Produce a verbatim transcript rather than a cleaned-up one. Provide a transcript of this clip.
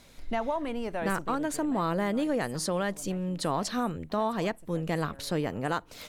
嗱，安德森話咧，呢個人數咧佔咗差唔多係一半嘅納稅人㗎啦。